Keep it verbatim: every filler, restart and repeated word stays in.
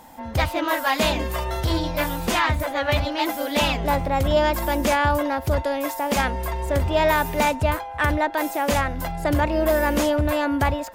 De ser molt valents i denunciar els esdeveniments dolents. L'altre dia vaig penjar una foto a Instagram. Sortia a la platja amb la panxa gran. Se'n va riure de mi una noia amb varis